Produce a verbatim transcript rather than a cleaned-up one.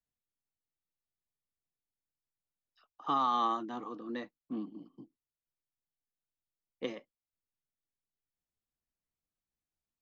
ああ、なるほどね。うんうんうん。ええ。